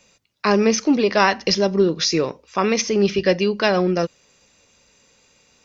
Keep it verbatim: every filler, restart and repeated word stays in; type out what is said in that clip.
El més complicat és la producció, fa més significatiu cada un dels passos.